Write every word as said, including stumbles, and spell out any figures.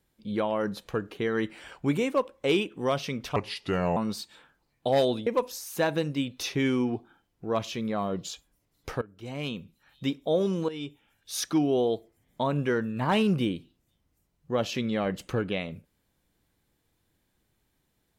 yards per carry. We gave up eight rushing touchdowns. All we gave up seventy-two rushing yards per game. The only school under ninety rushing yards per game.